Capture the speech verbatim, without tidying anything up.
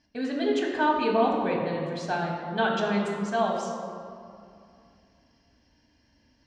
It was a miniature copy of all the great men at Versailles, not giants themselves.